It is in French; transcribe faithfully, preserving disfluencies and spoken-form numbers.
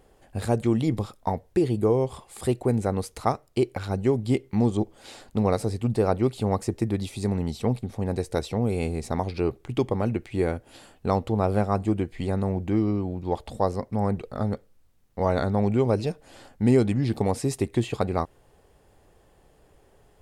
Radio Libre en Périgord, Frequenza Nostra et Radio Gay Mozo. Donc voilà, ça c'est toutes des radios qui ont accepté de diffuser mon émission, qui me font une attestation et ça marche de, plutôt pas mal depuis... Euh, là on tourne à vingt radios depuis un an ou deux, ou voire trois ans, non, un, un, ouais, un an ou deux on va dire. Mais au début j'ai commencé, c'était que sur Radio Largue.